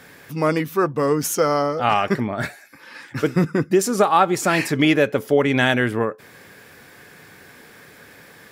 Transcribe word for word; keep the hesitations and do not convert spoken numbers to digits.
Money for Bosa. Ah, oh, come on. But this is an obvious sign to me that the 49ers were